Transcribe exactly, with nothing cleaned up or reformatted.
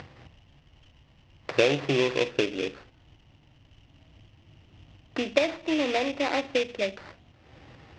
Grenzenlos auf Reflex. Die besten Momente auf Reflex.